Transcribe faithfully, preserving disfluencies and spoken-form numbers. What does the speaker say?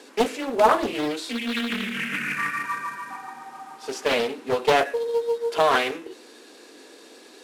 If you want to use sustain, you'll get time